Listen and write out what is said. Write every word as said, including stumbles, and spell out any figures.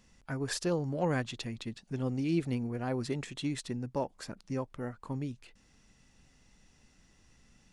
I was still more agitated than on the evening when I was introduced in the box at the Opéra Comique.